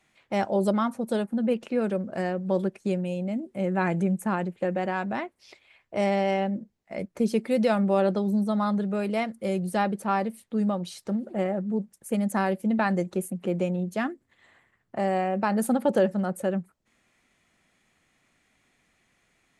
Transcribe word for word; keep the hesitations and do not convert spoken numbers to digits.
Eee, o zaman fotoğrafını bekliyorum, eee, balık yemeğinin, eee, verdiğim tarifle beraber. Emm, eee, teşekkür ediyorum bu arada. Uzun zamandır böyle, eee, güzel bir tarif duymamıştım. Eee, bu senin tarifini ben de kesinlikle deneyeceğim. Eee, ben de sana fotoğrafını atarım.